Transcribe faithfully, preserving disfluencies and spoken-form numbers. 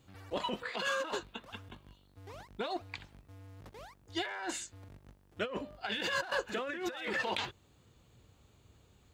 Oh. No! Yes! No! I just don't take